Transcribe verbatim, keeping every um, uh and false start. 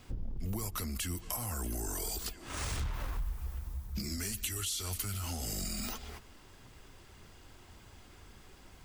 Welcome to our world. Make yourself at home.